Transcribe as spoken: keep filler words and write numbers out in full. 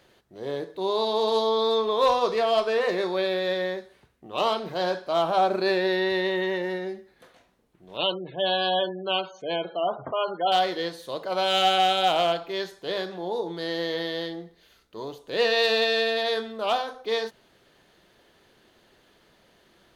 Metolodia deue, noan hetarre, noan henna zertaz bat gaire sokadak este mumen, tuzten dak ez